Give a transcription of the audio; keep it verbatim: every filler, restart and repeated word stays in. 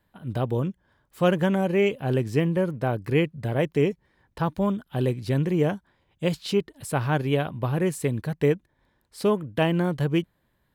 ᱫᱟᱵᱚᱱ ᱯᱷᱟᱨᱜᱟᱱᱟ ᱨᱮ ᱟᱞᱮᱠᱡᱟᱱᱰᱟᱨ ᱫᱟ ᱜᱨᱮᱴ ᱫᱟᱨᱟᱭᱛᱮ ᱛᱷᱟᱯᱚᱱ ᱟᱞᱮᱠᱡᱟᱱᱫᱨᱤᱭᱟ ᱤᱥᱪᱤᱴ ᱥᱟᱦᱟᱨ ᱨᱮᱭᱟᱜ ᱵᱟᱦᱨᱮ ᱥᱮᱱ ᱠᱟᱛᱮᱫ ᱥᱚᱜᱽᱰᱟᱭᱟᱱᱟ ᱫᱷᱟᱹᱵᱤᱡ